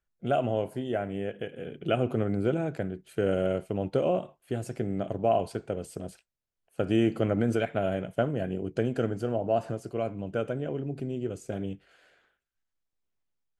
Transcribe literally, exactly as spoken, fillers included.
لا، ما هو في يعني القهوة اللي كنا بننزلها كانت في في منطقة فيها ساكن أربعة أو ستة بس مثلا. فدي كنا بننزل احنا هنا، فاهم يعني، والتانيين كانوا بينزلوا مع بعض ناس، كل واحد من منطقة تانية، واللي ممكن يجي بس يعني.